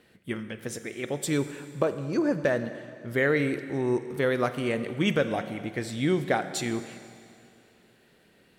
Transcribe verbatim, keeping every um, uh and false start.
you haven't been physically able to, but you have been very, very lucky, and we've been lucky because you've got to